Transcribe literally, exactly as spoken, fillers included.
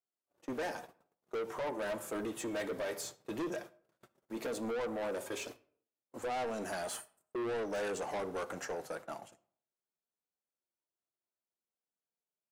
Too bad. Go program thirty-two megabytes to do that. It becomes more and more inefficient. Violin has four layers of hardware control technology.